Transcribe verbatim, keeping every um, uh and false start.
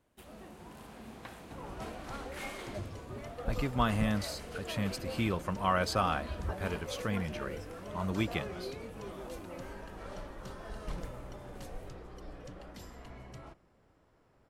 I give my hands a chance to heal from R S I, repetitive strain injury, on the weekends.